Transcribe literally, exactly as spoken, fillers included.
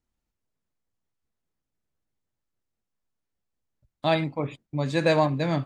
Aynı koşturmaca devam değil mi?